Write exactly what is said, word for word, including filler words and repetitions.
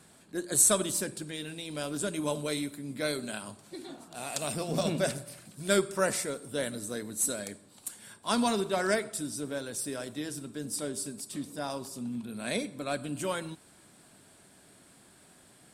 As somebody said to me in an email, there's only one way you can go now. Uh, and I thought, well, no pressure then, as they would say. I'm one of the directors of L S E Ideas and have been so since two thousand eight, but I've been joined